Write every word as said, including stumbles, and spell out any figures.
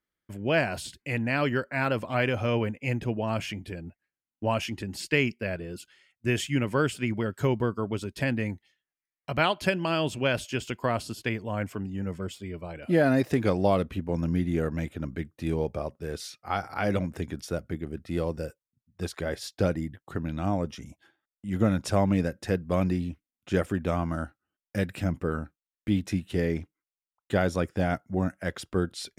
west, and now you're out of Idaho and into Washington, Washington State, that is. This university where Kohberger was attending, about ten miles west, just across the state line from the University of Idaho. Yeah, and I think a lot of people in the media are making a big deal about this. I, I don't think it's that big of a deal that this guy studied criminology. You're going to tell me that Ted Bundy, Jeffrey Dahmer, Ed Kemper, B T K, guys like that weren't experts